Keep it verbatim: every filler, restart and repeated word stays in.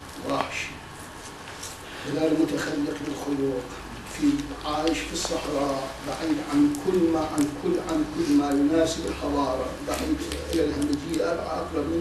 وحشي هلال متخلق بالخلق، في عايش في الصحراء بعيد عن كل ما عن كل عن كل ما يناسب الحضارة، بعيد إلى الهمجية أقرب من